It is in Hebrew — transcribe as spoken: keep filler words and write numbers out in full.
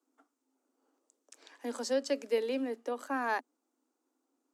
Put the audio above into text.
אני חושבת שגדלים לתוך